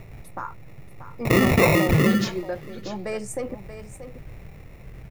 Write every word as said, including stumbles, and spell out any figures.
Tá, tá. Um beijo sempre, um beijo sempre.